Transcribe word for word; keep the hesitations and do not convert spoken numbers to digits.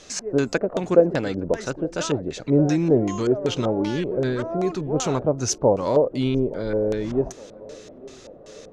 taka konkurencja na Xboxa trzysta sześćdziesiąt. Między innymi, bo jest też na Wii. Filmów wyszło naprawdę sporo i jest